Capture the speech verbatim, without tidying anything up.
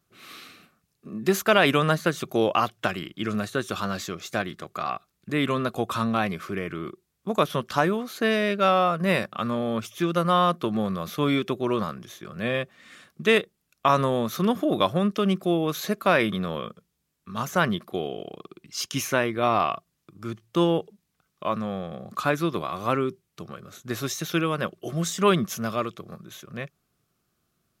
ですからいろんな人たちとこう会ったり、いろんな人たちと話をしたりとかで、いろんなこう考えに触れる。僕はその多様性がね、あの必要だなと思うのはそういうところなんですよね。で、あのその方が本当にこう世界のまさにこう色彩がぐっとあの解像度が上がると思います。で、そしてそれはね、面白いにつながると思うんですよね。